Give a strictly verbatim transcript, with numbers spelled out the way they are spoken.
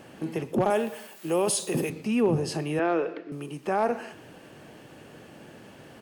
ante el cual los efectivos de sanidad militar